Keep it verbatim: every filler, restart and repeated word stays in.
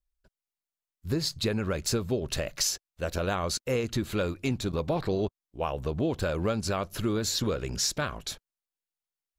This generates a vortex that allows air to flow into the bottle while the water runs out through a swirling spout.